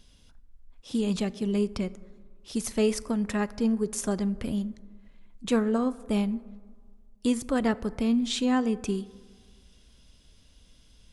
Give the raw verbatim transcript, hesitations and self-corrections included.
He ejaculated, his face contracting with sudden pain. Your love, then, is but a potentiality.